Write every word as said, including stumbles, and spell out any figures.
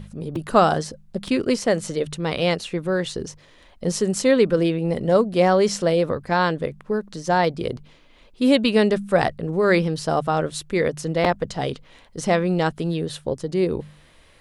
me because, acutely sensitive to my aunt's reverses, and sincerely believing that no galley slave or convict worked as I did, he had begun to fret and worry himself out of spirits and appetite as having nothing useful to do.